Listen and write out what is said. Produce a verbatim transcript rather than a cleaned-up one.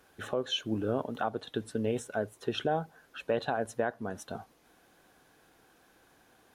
die Volksschule und arbeitete zunächst als Tischler, später als Werkmeister.